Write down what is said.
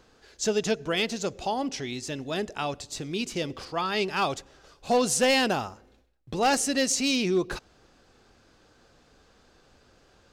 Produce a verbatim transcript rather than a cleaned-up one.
So they took branches of palm trees and went out to meet him, crying out, Hosanna! Blessed is he who comes